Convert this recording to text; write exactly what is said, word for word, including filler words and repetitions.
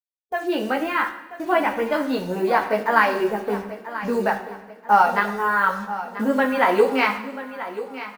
เจ้าหญิงปะเนี่ยพี่พลอยอยากเป็นเจ้าหญิงหรืออยากเป็นอะไรหรืออยากเป็นดูแบบเอ่อนางงามคือมันมีหลายลุคไงคือมันมีหลายลุคไง